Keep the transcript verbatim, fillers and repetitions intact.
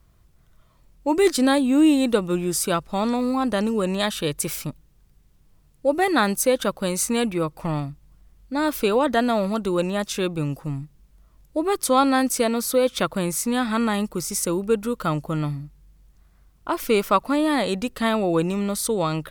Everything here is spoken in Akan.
Wobɛgyina U E W suapɔn no ho adane w'ani ahwɛ atifi. Wobɛnante atwa kwansini aduɔkron, na afei woadane wo ho de w'ani akyerɛ benkum. Wobɛtoa nanteɛ no so atwa kwansini ahannan kosi sɛ wobɛduru kanko no ho. Afei fa kwan a edi kan wɔ w'anim no so wɔ